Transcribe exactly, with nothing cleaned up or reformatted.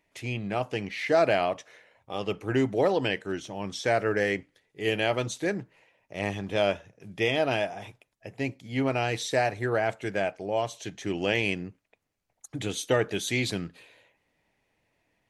eighteen nothing shutout of the Purdue Boilermakers on Saturday in Evanston. And uh, Dan, I, I think you and I sat here after that loss to Tulane to start the season